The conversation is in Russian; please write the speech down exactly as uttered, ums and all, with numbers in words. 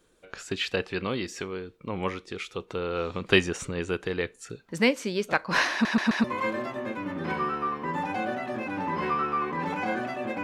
сочетать вино, если вы, ну, можете что-то тезисное из этой лекции. Знаете, есть такое...